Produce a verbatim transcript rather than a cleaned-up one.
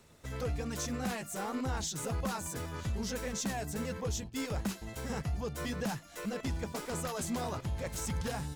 Только начинается, а наши запасы уже кончаются, нет больше пива. Ха, вот беда, напитков оказалось мало, как всегда.